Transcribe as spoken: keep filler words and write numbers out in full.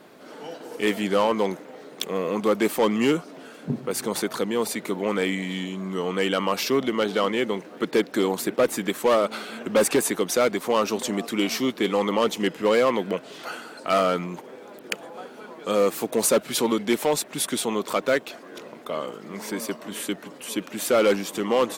évident. Donc on, on doit défendre mieux parce qu'on sait très bien aussi que bon, on a eu une, on a eu la main chaude le match dernier. Donc peut-être qu'on ne sait pas. C'est des fois le basket c'est comme ça. Des fois un jour tu mets tous les shoots et le lendemain tu mets plus rien. Donc bon. Euh, euh, faut qu'on s'appuie sur notre défense plus que sur notre attaque. Donc, euh, donc c'est, c'est plus c'est plus c'est plus ça l'ajustement.